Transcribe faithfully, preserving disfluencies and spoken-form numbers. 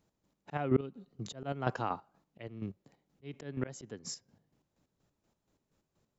High Road, Jalan Lekar, and Nathan Residence.